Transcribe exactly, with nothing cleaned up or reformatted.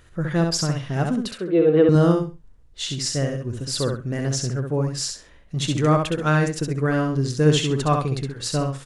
"Perhaps I haven't forgiven him, though," she said with a sort of menace in her voice, and she dropped her eyes to the ground as though she were talking to herself.